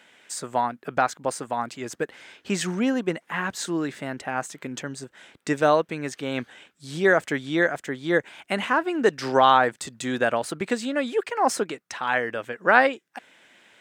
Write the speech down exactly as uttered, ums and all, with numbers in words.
savant, a basketball savant he is, but he's really been absolutely fantastic in terms of developing his game year after year after year and having the drive to do that also, because, you know, you can also get tired of it, right?